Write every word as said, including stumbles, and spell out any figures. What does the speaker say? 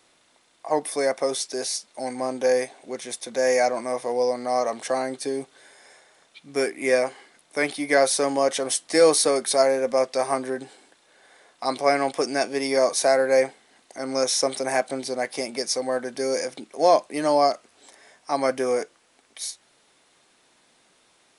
hopefully I post this on Monday, which is today. I don't know if I will or not. I'm trying to. But yeah, thank you guys so much. I'm still so excited about the one hundred. I'm planning on putting that video out Saturday, unless something happens and I can't get somewhere to do it. If well, you know what? I'm going to do it